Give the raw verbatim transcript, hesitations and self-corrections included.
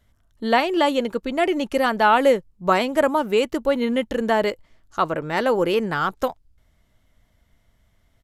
லைன்ல எனக்கு பின்னாடி நிக்கிற அந்த ஆளு பயங்கரமா வேர்த்து போய் நின்னுட்டு இருந்தாரு, அவர் மேல ஒரே நாத்தம்.